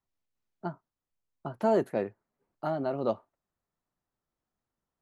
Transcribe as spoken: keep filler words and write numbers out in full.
あ、あ、タダで使える。ああ、なるほど。